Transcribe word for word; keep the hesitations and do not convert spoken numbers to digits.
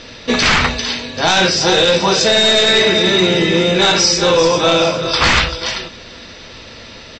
درس حسین است و